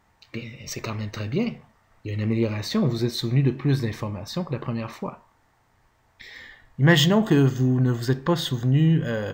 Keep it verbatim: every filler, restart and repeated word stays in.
c'est quand même très bien. Il y a une amélioration, vous êtes souvenu de plus d'informations que la première fois. Imaginons que vous ne vous êtes pas souvenu euh,